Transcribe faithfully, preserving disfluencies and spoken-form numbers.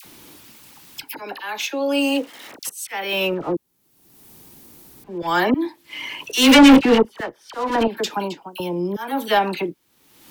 from actually setting a one, even if you had set so many for twenty twenty and none of them could